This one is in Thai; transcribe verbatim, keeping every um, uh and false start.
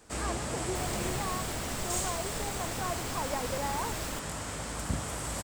อ่านหนังสือพิมพ์วันนี้ยังรู้ไหมเรื่องนั้นกลายเป็นข่าวใหญ่ไปแล้ว